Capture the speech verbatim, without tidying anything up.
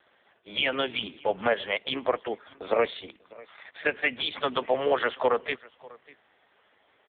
Є нові обмеження імпорту з Росії. Все це дійсно допоможе скоротити